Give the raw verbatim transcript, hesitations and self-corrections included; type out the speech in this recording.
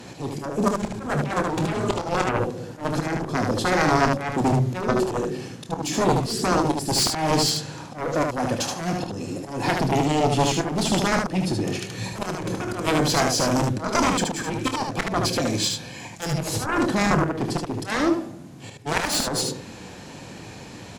Вот это which really felt the size of, of like a trampoline. It would have to be all just right. This was not a pizza dish. The other side said, I'm to treat public space. And the third counter could take it down, the assholes,